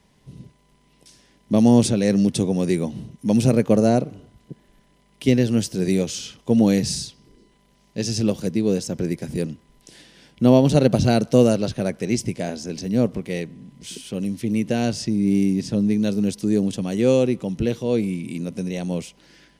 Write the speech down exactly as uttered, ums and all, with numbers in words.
Vamos a leer mucho, como digo. Vamos a recordar quién es nuestro Dios, cómo es. Ese es el objetivo de esta predicación. No vamos a repasar todas las características del Señor, porque son infinitas y son dignas de un estudio mucho mayor y complejo y, y no tendríamos